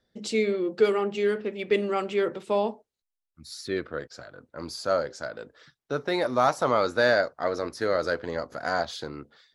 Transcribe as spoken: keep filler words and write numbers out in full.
to go around Europe? Have you been around Europe before? I'm super excited. I'm so excited. The thing, last time I was there, I was on tour, I was opening up for Ash, and